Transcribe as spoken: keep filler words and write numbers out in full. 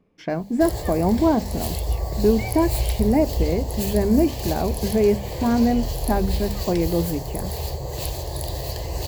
za swoją własność. Był tak ślepy, że myślał, że jest panem także swojego życia.